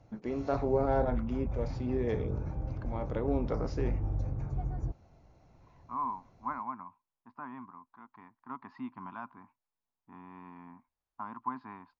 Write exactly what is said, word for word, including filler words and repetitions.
Me pinta jugar alguito así de, como de preguntas, así. Oh, bueno, bueno. Está bien, bro. Creo que, creo que sí, que me late. Eh, a ver, pues,